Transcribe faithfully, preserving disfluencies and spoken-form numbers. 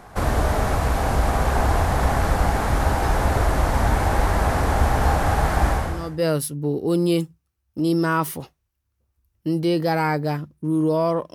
Nobles bụ onye n'ime afọ ndị gara aga rụrụ ọrụ